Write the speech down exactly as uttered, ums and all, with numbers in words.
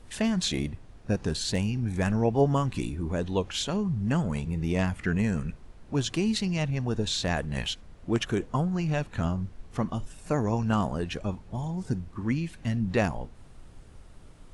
fancied that the same venerable monkey who had looked so knowing in the afternoon was gazing at him with a sadness which could only have come from a thorough knowledge of all the grief and doubt